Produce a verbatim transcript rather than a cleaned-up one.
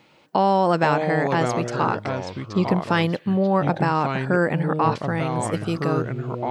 all about all her about as we talk. As we talk. You can find more you about find her and her offerings if you go